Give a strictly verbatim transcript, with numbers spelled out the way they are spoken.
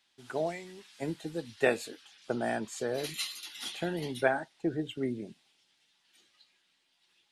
"Going into the desert," the man said, turning back to his reading.